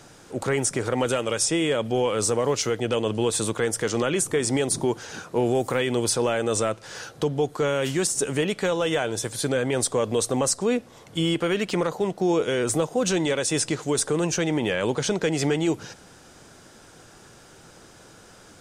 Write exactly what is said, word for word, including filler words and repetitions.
украінскіх грамадзян Расіі, або заварочваў, як недавно адбылося з украінскай журналісткай з Менску ва ўкраіну высылае назад. То бок ёсць вялікая лаяльнасць афіцыйнага Менску адносна Масквы, і па вялікім рахунку знаходжанне расійскіх войскаў, ну, нічого не мяняе. Лукашенко не змяніў